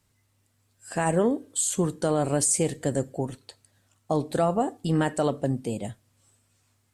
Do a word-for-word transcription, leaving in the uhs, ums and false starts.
Harold surt a la recerca de Kurt, el troba i mata la pantera.